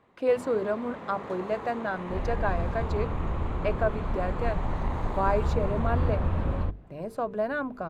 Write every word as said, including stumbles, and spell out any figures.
खेल सोयरो म्हूण आपयल्ल्या त्या नामनेच्या गायकाचेर एका विद्यार्थ्यान वायट शेरे मारले तें सोबलें ना आमकां.